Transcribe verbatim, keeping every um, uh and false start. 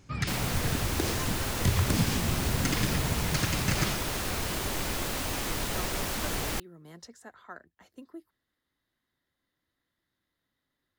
Romantics at heart. I think we